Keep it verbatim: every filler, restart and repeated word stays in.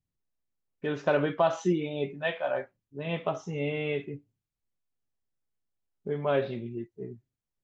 Aqueles caras bem pacientes, né, cara? Bem paciente. Eu imagino, gente.